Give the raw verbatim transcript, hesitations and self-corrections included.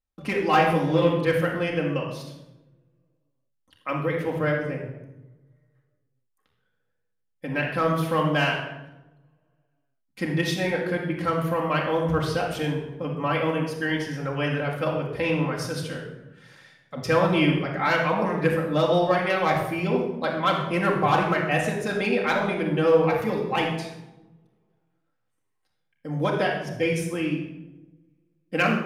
look at life a little differently than most. I'm grateful for everything. And that comes from that conditioning. It could become from my own perception of my own experiences in a way that I felt with pain with my sister. I'm telling you, like I, I'm on a different level right now. I feel like my inner body, my essence of me, I don't even know. I feel light. And what that is basically, and I'm